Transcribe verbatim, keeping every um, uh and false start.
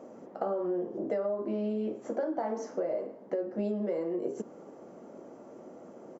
um there will be certain times where the green man is